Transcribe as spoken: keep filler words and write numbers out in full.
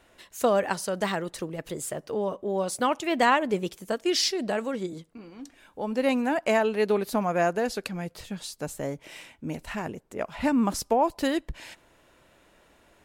för alltså det här otroliga priset. Och, och snart är vi där och det är viktigt att vi skyddar vår hy. Mm. Och om det regnar eller är dåligt sommarväder så kan man ju trösta sig med ett härligt ja, hemmaspa typ.